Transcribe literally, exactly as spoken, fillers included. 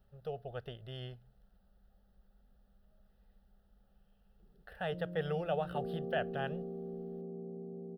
ตัวปกติดีใครจะเป็นรู้แล้วว่าเขาคิดแบบนั้น